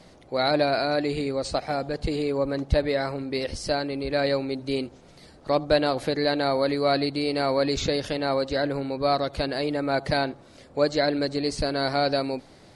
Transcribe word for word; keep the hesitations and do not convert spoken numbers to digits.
وعلى آله وصحابته ومن تبعهم بإحسان إلى يوم الدين. ربنا اغفر لنا ولوالدينا ولشيخنا واجعله مباركا أينما كان، واجعل مجلسنا هذا مباركا